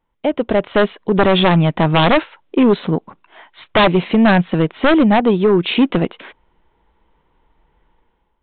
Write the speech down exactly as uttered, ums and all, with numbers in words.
Это процесс удорожания товаров и услуг. Ставя финансовые цели, надо ее учитывать.